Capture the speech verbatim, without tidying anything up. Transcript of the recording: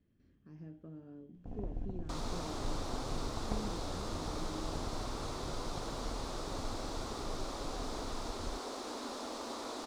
I have uh, 做 freelancer